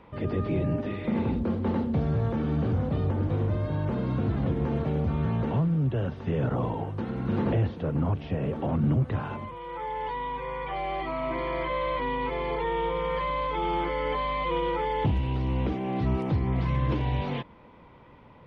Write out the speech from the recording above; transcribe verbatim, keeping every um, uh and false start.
Que te tiente. Onda Cero. Esta noche o nunca.